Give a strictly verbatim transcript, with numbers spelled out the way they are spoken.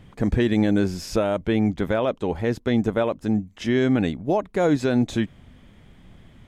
competing and is uh, being developed or has been developed in Germany. What goes into